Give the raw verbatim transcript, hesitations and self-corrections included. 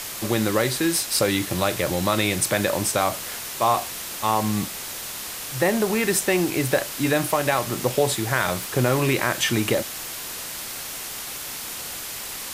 win the races, so you can like get more money and spend it on stuff. But um, then the weirdest thing is that you then find out that the horse you have can only actually get